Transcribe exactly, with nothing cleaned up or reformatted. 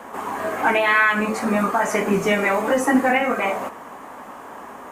અને આ મીઠું મેમ પાસેથી જે મેં ઓપરેશન કરાવ્યું ને